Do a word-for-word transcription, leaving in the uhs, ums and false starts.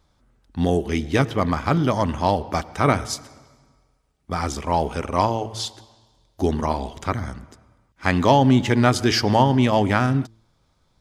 موقعیت و محل آنها بدتر است و از راه راست گمراه ترند. هنگامی که نزد شما می آیند